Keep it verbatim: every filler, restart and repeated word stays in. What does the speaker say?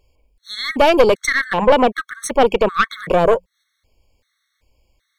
ஏன் இந்த லெக்சரர் நம்மள மட்டும் பிரின்சிபால் கிட்ட மாட்டி விடுறாரோ?